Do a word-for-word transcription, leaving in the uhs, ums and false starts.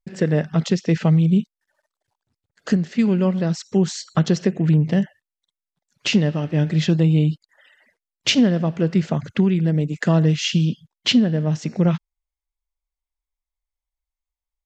viețile acestei familii, când fiul lor le-a spus aceste cuvinte, cine va avea grijă de ei? Cine le va plăti facturile medicale și cine le va asigura